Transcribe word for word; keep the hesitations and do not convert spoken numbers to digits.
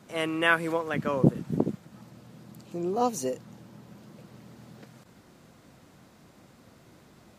and now he won't let go of it. He loves it.